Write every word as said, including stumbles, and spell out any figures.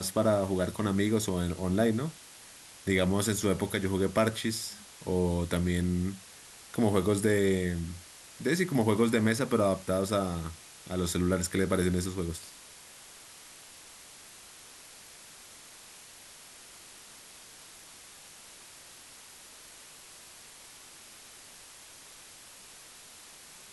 para jugar con amigos o en online, ¿no? Digamos, en su época yo jugué Parchís o también como juegos de, de sí, como juegos de mesa, pero adaptados a, a los celulares. ¿Qué le parecen esos juegos?